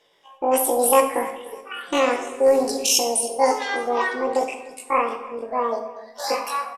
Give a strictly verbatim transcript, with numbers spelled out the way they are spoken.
basubiza ko nta bundi bushobozi bwo kugura imodoka itwara umurwayi bafite.